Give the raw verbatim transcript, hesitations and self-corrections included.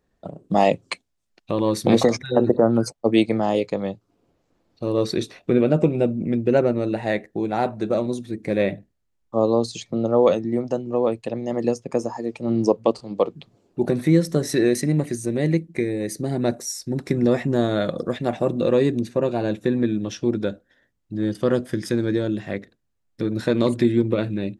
معاك. خلاص ماشي. وممكن اشوف حد كمان من صحابي يجي معايا كمان. خلاص قشطة، ونبقى ناكل من من بلبن ولا حاجة والعبد بقى ونظبط الكلام. خلاص عشان نروق اليوم ده، نروق الكلام، نعمل يا اسطى كذا حاجة كده نظبطهم برضو. وكان في يا اسطى س- سينما في الزمالك آه، اسمها ماكس، ممكن لو احنا رحنا الحوار ده قريب نتفرج على الفيلم المشهور ده، نتفرج في السينما دي ولا حاجة، نخ- نقضي اليوم بقى هناك.